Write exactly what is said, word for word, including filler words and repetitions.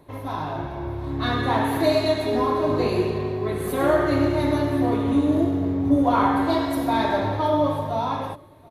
And that fadeth not away, reserved in heaven for you who are kept by the power of God